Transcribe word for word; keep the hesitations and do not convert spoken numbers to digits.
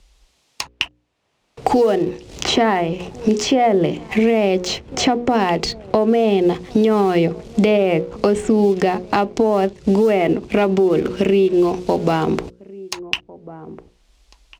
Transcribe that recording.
Kuon, chai, mchele, rech, chapat, omena, nyoyo, dek, osuga, apoth, gweno, rabolo, ring'o, obambo.